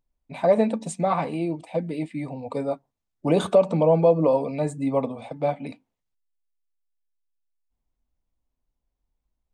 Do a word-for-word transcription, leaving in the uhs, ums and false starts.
الحاجات اللي انت بتسمعها ايه وبتحب ايه فيهم وكده، وليه اخترت مروان بابلو او الناس دي برضو بتحبها في ليه؟